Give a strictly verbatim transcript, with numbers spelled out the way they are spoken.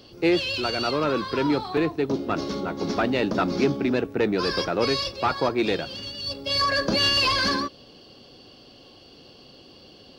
Es la ganadora del premio Pérez de Guzmán. La acompaña el también primer premio de tocadores, Paco Aguilera.